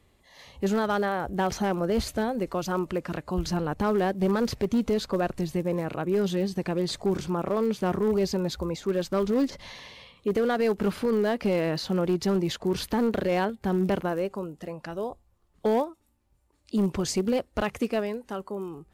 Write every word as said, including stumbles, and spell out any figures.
És una dona d'alçada modesta, de cos ample que recolza en la taula, de mans petites cobertes de venes rabioses, de cabells curts marrons, d'arrugues en les comissures dels ulls, i té una veu profunda que sonoritza un discurs tan real, tan verdader com trencador o impossible, pràcticament tal com